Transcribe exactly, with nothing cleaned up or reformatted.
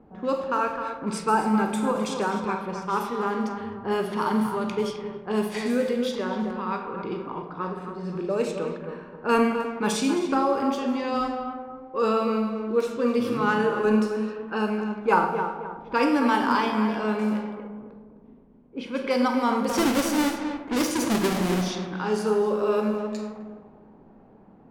Naturpark, und zwar im Natur- und Sternpark Westhaveland, äh, verantwortlich äh, für den Sternpark und eben auch gerade für diese Beleuchtung. Ähm, Maschinenbauingenieur ähm, ursprünglich mal und ähm, ja, steigen wir mal ein. Ähm, ich würde gerne noch mal ein bisschen wissen, wie ist es mit den Menschen? Also ähm,